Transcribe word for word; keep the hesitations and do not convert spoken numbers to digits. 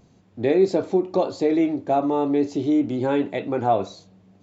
there is a food court selling Kamameshi behind Edmond house